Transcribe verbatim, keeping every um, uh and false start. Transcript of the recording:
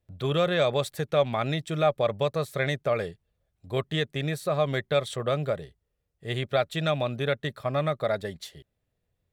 ଦୂରରେ ଅବସ୍ଥିତ ମାନିଚୁଲା ପର୍ବତଶ୍ରେଣୀ ତଳେ ଗୋଟିଏ ତିନିଶହ ମିଟର ସୁଡ଼ଙ୍ଗରେ ଏହି ପ୍ରାଚୀନ ମନ୍ଦିରଟି ଖନନ କରାଯାଇଛି ।